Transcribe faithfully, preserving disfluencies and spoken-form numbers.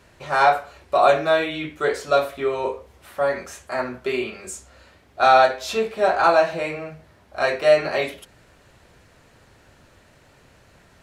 have, but I know you Brits love your franks and beans. Uh, Chika Alahing, again, aged